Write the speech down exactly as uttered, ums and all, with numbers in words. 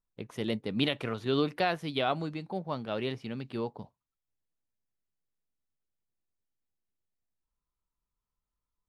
Excelente. Mira que Rocío Dúrcal se lleva muy bien con Juan Gabriel, si no me equivoco.